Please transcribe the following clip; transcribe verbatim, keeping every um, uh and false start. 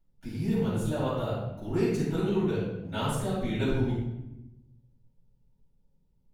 തീരെ മനസ്സിലാവാത്ത കുറെ ചിത്രങ്ങളുണ്ട് നാസ്ക പീഠഭൂമി.